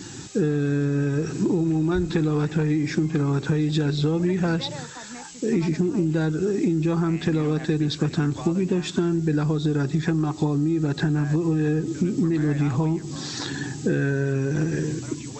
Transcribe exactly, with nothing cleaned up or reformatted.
عموما تلاوت‌های ایشون تلاوت‌های جذابی هست. ایشون در اینجا هم تلاوت نسبتاً خوبی داشتن به لحاظ ردیف مقامی و تنوع ملودی ها.